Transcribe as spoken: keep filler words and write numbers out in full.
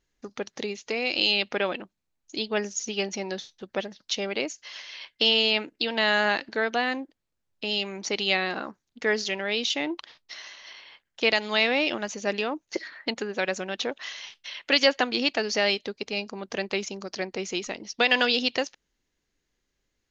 Súper triste, eh, pero bueno, igual siguen siendo súper chéveres. Em, y una girl band em, sería Girls' Generation, que eran nueve, una se salió, entonces ahora son ocho, pero ya están viejitas, o sea, y tú que tienen como treinta y cinco, treinta y seis años. Bueno, no viejitas,